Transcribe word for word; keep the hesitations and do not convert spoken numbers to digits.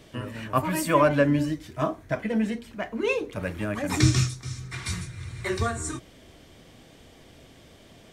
En plus, il y aura de la musique. Hein? T'as pris la musique? Bah oui. Ça va être bien avec la musique.